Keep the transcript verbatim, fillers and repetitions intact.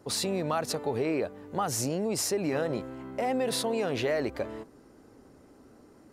Mocinho e Márcia Correia, Mazinho e Celiane, Emerson e Angélica,